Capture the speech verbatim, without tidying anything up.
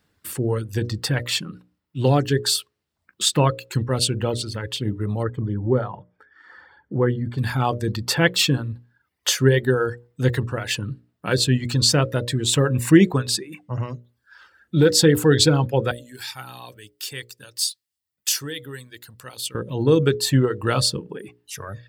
for the detection. Logic's stock compressor does this actually remarkably well, where you can have the detection trigger the compression, right? So you can set that to a certain frequency. Uh-huh. Let's say, for example, that you have a kick that's triggering the compressor a little bit too aggressively. Sure.